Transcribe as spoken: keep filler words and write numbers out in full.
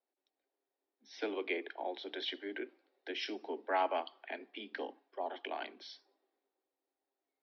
Silvergate also distributed the Schuco Brava and Pico product lines.